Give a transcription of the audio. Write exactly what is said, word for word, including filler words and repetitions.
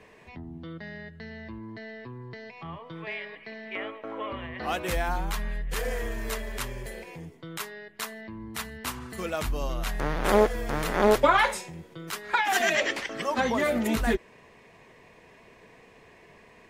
Olha, collabore. What? Hey!